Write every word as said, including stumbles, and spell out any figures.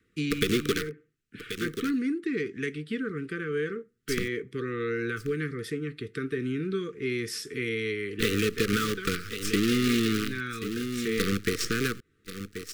Y película. película. Actualmente, la que quiero arrancar a ver, pe, por las buenas reseñas que están teniendo, es eh, El Eternauta. El sí, Eternauta. Sí. Sí. Para empezar la...